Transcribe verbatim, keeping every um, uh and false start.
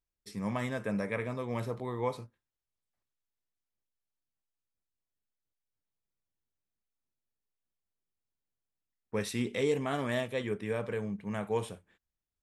Si no, imagínate andar cargando con esa poca cosa. Pues sí, hey hermano, ven acá, yo te iba a preguntar una cosa.